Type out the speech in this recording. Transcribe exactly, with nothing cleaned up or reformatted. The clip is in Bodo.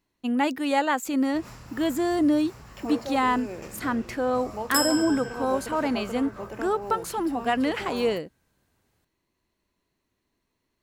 मेंनाय गैयालासेनो गोजोनै बिगियान, सानथौ आरो मुलुगखौ सावरायनायजों गोबां सम हगारनो हायो।